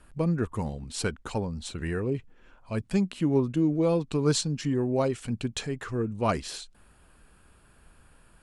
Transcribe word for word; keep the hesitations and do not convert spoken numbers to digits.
"Bundercombe," said Cullen severely, "I think you will do well to listen to your wife and to take her advice.